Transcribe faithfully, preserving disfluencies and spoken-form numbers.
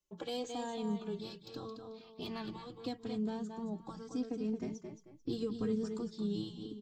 empresa, en un proyecto, en algo que aprendas como cosas diferentes. Y yo por eso escogí